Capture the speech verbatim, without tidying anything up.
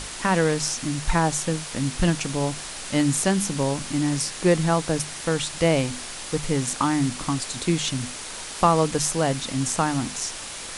Hatteras, impassive, impenetrable, insensible, in as good health as the first day, with his iron constitution, followed the sledge in silence.